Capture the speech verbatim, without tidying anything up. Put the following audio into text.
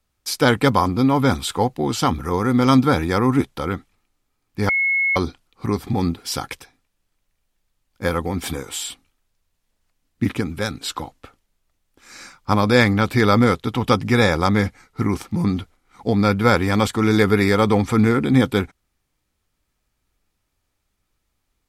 stärka banden av vänskap och samröre mellan dvärgar och ryttare. Det har Hruthmund sagt. Eragon fnös. Vilken vänskap! Han hade ägnat hela mötet åt att gräla med Hruthmund om när dvärgarna skulle leverera de förnödenheter